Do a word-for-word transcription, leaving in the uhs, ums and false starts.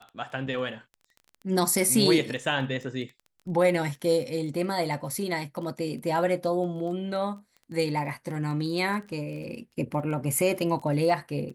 bastante buena. No sé Muy si, estresante, eso sí. bueno, es que el tema de la cocina es como te, te abre todo un mundo de la gastronomía que, que por lo que sé tengo colegas que,